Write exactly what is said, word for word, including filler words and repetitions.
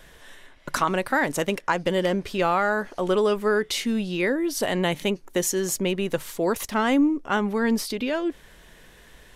a common occurrence. I think I've been at N P R a little over two years, and I think this is maybe the fourth time um, we're in studio.